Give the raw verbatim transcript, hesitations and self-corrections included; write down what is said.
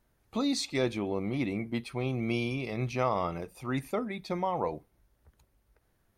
Please schedule a meeting between me and John at three thirty tomorrow.